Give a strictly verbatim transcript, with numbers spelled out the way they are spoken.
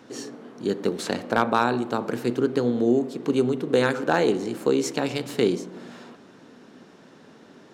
Ia ter um certo trabalho, então a prefeitura tem um M U que podia muito bem ajudar eles, e foi isso que a gente fez.